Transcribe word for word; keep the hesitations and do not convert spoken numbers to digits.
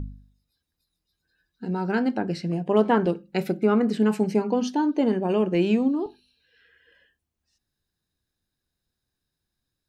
más grande para que se vea. Por lo tanto, efectivamente es una función constante en el valor de i uno.